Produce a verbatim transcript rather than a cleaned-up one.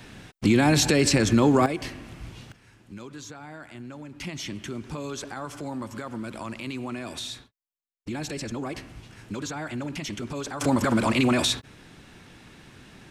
The United States has no right, no desire, and no intention to impose our form of government on anyone else. The United States has no right, no desire, and no intention to impose our form of government on anyone else.